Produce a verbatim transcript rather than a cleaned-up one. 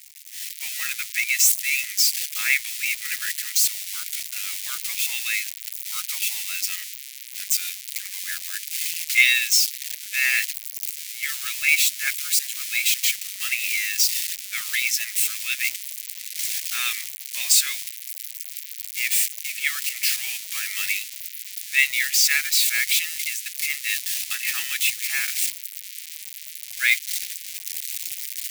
But one of the biggest things I believe whenever it comes to work, uh, workaholic, workaholism, that's a kind of a weird word, is that your relation, that person's relationship with money is the reason for living. Um, also, if if you are controlled by money, then your satisfaction is dependent on how much you have, right?